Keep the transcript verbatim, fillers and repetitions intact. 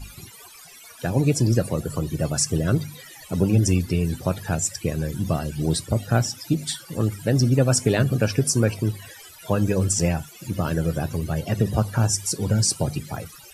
Darum geht es in dieser Folge von Wieder was gelernt. Abonnieren Sie den Podcast gerne überall, wo es Podcasts gibt. Und wenn Sie Wieder was gelernt unterstützen möchten, freuen wir uns sehr über eine Bewertung bei Apple Podcasts oder Spotify.